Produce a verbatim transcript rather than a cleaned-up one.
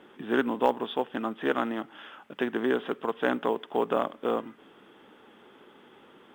izredno dobro sofinanciranje, teh devetdeset procentov, tako da